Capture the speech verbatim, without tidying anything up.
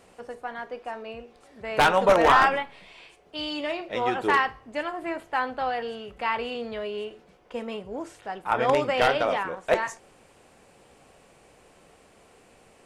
Yo soy fanática mil de Está number one. Y no importa, o sea, yo no sé si es tanto el cariño y que me gusta el flow de ella. O sea,